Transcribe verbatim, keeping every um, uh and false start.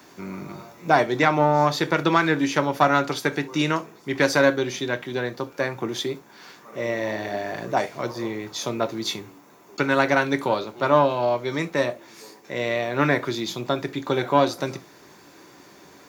Mhmm, dai vediamo se per domani riusciamo a fare un altro steppettino. Mi piacerebbe riuscire a chiudere in top ten, quello sì. Ehm, dai, oggi ci son andato vicino. P nella grande cosa, però ovviamente, ehm, non è così, son tante piccole cose, tanti